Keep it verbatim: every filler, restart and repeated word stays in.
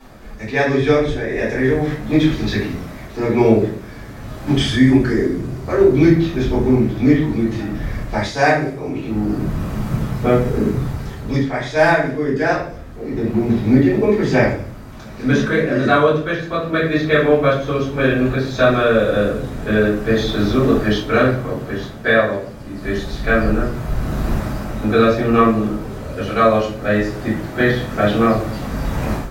Aqui há dois anos, há três, houve muitos votantes aqui. Portanto, não, muitos diziam que, olha, o bonito, esse povo muito bonito, o bonito vai estar, o bonito vai estar, e tal, muito bonito, e não vamos passar. Mas, mas há outro peixe que pode comer que diz que é bom para as pessoas comerem, nunca se chama uh, uh, peixe azul, ou peixe branco, ou peixe de pele, ou peixe de escama, não? Nunca dá assim um nome geral a esse tipo de peixe que faz mal.